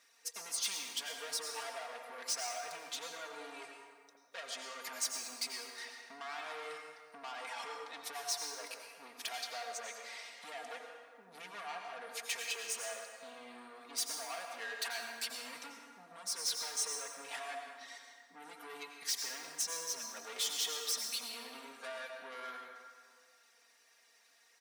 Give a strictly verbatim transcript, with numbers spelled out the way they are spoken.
And it's changed. I've wrestled with how that like works out. I think generally, as you were kind of speaking to, my my hope and philosophy, like we've talked about, is like, yeah, but we were all part of churches that you you spend a lot of your time in community. I think most of us would probably say like we had really great experiences and relationships and community that were